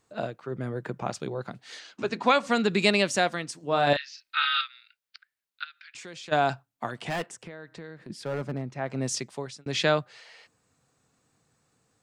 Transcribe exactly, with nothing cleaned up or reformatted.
a crew member could possibly work on. But the quote from the beginning of Severance was um, uh, Patricia Arquette's character, who's sort of an antagonistic force in the show.